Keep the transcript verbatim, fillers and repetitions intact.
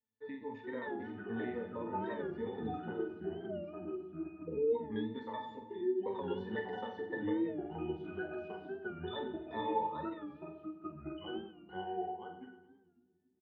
في مشكلة عندي في الكلية، الدورة بتاعت سيرة الاشتراك. بروح من تسعة الصبح، بخلص هناك الساعة ستة المغرب. عن- اه عندي